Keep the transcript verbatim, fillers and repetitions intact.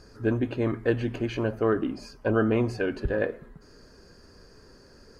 then became education authorities, and remain so today.